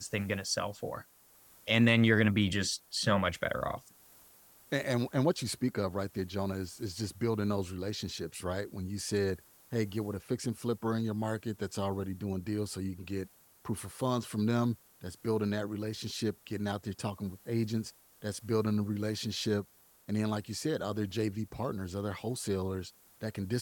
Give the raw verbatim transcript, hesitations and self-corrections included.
this thing going to sell for? And then you're going to be just so much better off. And and what you speak of right there, Jonah, is, is just building those relationships, right? When you said, hey, get with a fix and flipper in your market that's already doing deals so you can get proof of funds from them. That's building that relationship, getting out there talking with agents. That's building a relationship. And then, like you said, other J V partners, other wholesalers that can